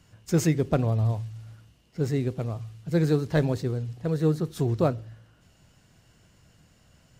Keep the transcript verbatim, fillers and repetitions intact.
这是一个办法了哈，这是一个办法，这个就是泰摩学分。泰摩学分是阻断